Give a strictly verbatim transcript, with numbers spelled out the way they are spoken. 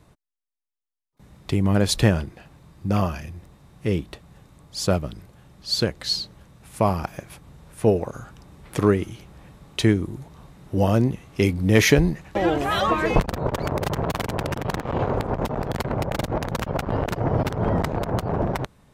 T minus ten, nine, eight, seven, six, five, four, three, two, one, ignition.